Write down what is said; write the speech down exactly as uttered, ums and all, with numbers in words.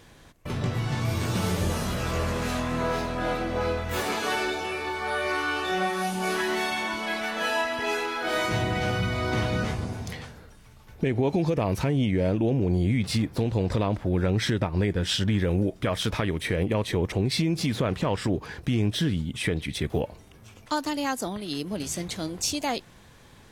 美国共和党参议员罗姆尼预计，总统特朗普仍是党内的实力人物，表示他有权要求重新计算票数，并质疑选举结果。澳大利亚总理莫里森称，期待